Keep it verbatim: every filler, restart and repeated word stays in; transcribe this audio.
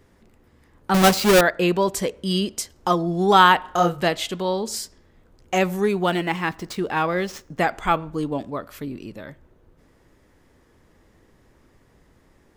unless you're able to eat a lot of vegetables every one and a half to two hours, that probably won't work for you either.